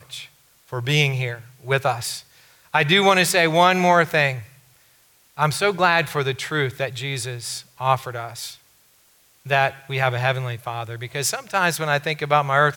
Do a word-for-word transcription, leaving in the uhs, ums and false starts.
for being here with us. I do want to say one more thing. I'm so glad for the truth that Jesus offered us, that we have a heavenly Father, because sometimes when I think about my earthly